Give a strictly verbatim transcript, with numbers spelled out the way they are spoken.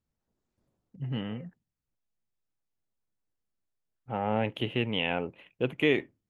Ujú. Ah, qué genial. Fíjate que